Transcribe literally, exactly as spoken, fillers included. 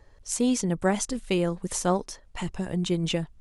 Season a breast of veal with salt, pepper and ginger.